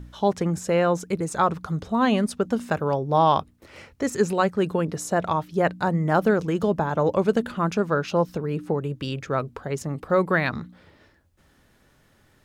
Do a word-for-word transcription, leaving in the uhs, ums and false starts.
halting sales. It is out of compliance with the federal law. This is likely going to set off yet another legal battle over the controversial three forty B drug pricing program.